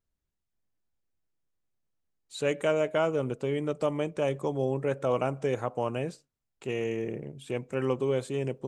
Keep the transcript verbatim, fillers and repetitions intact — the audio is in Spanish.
Cerca de acá, de donde estoy viviendo actualmente, hay como un restaurante japonés que siempre lo tuve así en el